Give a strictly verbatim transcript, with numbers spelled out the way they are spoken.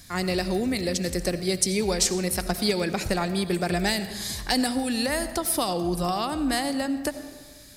عنا له من لجنة التربية والشؤون الثقافية والبحث العلمي بالبرلمان أنه لا تفاوض ما لم ت...